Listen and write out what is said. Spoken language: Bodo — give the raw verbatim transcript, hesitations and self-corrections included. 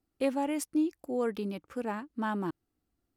एभारेस्टनि क'अरडिनेटफोरा मा मा?